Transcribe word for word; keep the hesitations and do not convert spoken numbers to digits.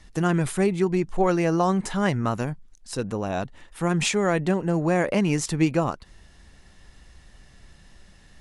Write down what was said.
"Then I'm afraid you'll be poorly a long time, Mother," said the lad, "for I'm sure I don't know where any is to be got."